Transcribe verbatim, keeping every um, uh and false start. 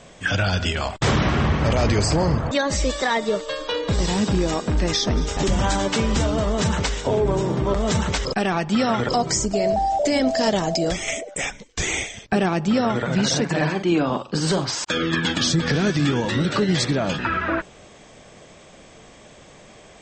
Radio. Radio Slon. Josip Radio. Radio Pešanje. Radio. Radio Oksigen. T M K Radio. Radio Višegrad. Radio Zos. Šik Radio Mrkonjić Grad.